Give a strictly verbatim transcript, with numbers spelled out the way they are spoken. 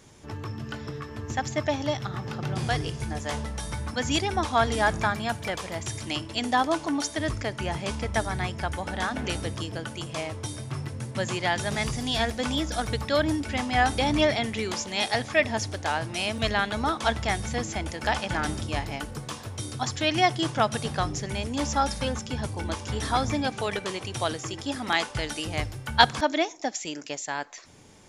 सबसे पहले अहम खबरों पर एक नजर। वजीर माहौलियात तानिया प्लेबरेस्क ने इन दावों को मुस्तरद कर दिया है कि तवानाई का बहरान लेबर की गलती है। वजीर आज़म एंथनी अल्बनीज और विक्टोरियन प्रीमियर डैनियल एंड्रयूज ने अल्फ्रेड अस्पताल में मेलानोमा और कैंसर सेंटर का ऐलान किया है। ऑस्ट्रेलिया की प्रॉपर्टी काउंसिल ने न्यू साउथ वेल्स की हुकूमत की हाउसिंग अफोर्डेबिलिटी पॉलिसी की हमायत कर दी है। अब खबरें तफसील के साथ।